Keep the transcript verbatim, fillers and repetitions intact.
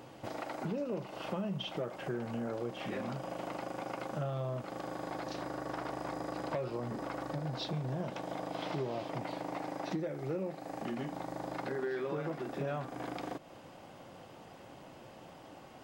little fine structure in there, which yeah. uh, puzzling. I haven't seen that too often. See that little? Mm-hmm. Very, very low altitude. Yeah.